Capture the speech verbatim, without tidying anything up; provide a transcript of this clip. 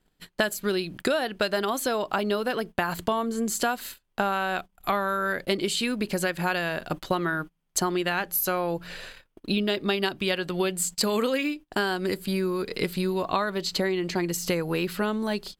that's really good. But then also I know that like bath bombs and stuff uh, are an issue because I've had a, a plumber tell me that. So you n- might not be out of the woods totally um, if you if you are a vegetarian and trying to stay away from like